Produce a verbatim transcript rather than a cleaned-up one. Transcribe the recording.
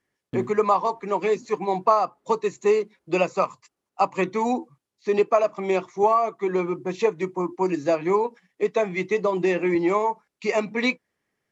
et que le Maroc n'aurait sûrement pas protesté de la sorte. Après tout, ce n'est pas la première fois que le chef du Polisario est invité dans des réunions qui impliquent